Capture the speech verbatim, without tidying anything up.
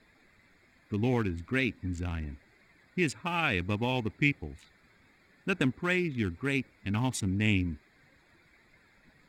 The Lord is great in Zion. He is high above all the peoples. Let them praise your great and awesome name.